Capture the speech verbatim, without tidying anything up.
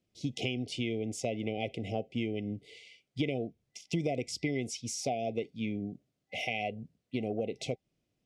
he came to you and said, you know, I can help you. And, you know, through that experience, he saw that you had, you know, what it took